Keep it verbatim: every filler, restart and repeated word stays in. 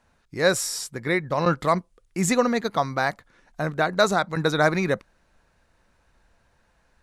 Yes, the great Donald Trump. Is he going to make a comeback? And if that does happen, does it have any rep